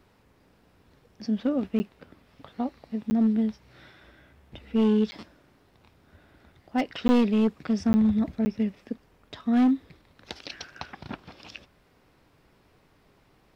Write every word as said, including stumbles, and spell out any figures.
some sort of big clock with numbers to read quite clearly, because I'm not very good with the time.